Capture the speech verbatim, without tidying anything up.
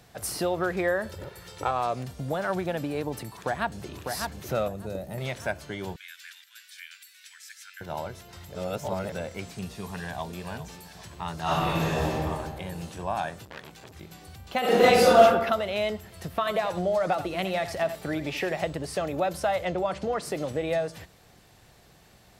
That's silver here. Um, when are we going to be able to grab these? Grab these? So the N E X X three will be available in June for six hundred dollars. So let's launch the eighteen two hundred L E lens on, uh, in July. Kenton, thanks so much for coming in. To find out more about the N E X F three, be sure to head to the Sony website, and to watch more Signal videos,